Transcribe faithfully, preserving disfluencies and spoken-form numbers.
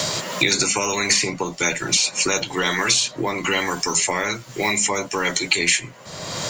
Use the following simple patterns: flat grammars, one grammar per file, one file per application.